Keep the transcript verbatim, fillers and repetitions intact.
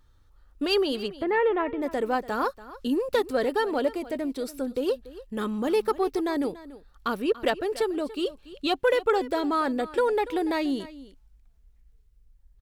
మేం ఈ విత్తనాలు నాటిన తర్వాత ఇంత త్వరగా మొలకెత్తడం చూస్తుంటే నమ్మలేకపోతున్నాను. అవి ప్రపంచంలోకి ఎప్పుడెప్పుడొద్దామా అన్నట్లు ఉన్నట్లున్నాయి.